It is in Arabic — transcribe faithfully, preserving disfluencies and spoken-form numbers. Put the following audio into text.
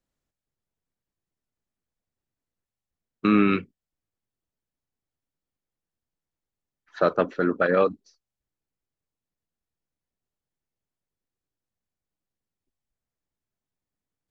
امم. فطب في البياض؟